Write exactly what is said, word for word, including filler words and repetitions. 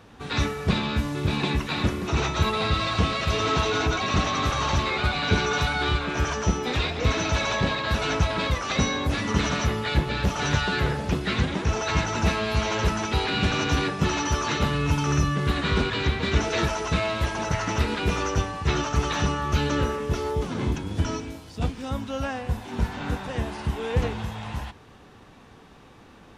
Some come to laugh, the past away.